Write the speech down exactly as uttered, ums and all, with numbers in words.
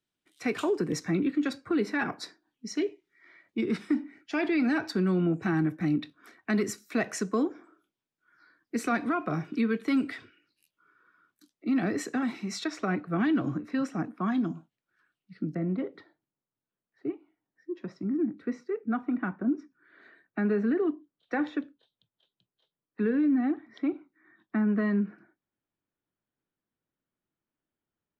take hold of this paint, you can just pull it out. You see? You try doing that to a normal pan of paint, and it's flexible. It's like rubber. You would think, you know, it's, uh, it's just like vinyl. It feels like vinyl. You can bend it. See? It's interesting, isn't it? Twist it, nothing happens. And there's a little dash of glue in there, see? And then